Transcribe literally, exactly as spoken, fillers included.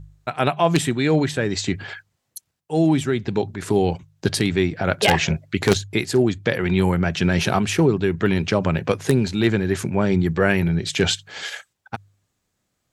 and obviously we always say this to you, always read the book before the T V adaptation, yeah. because it's always better in your imagination. I'm sure he'll do a brilliant job on it, but things live in a different way in your brain, and it's just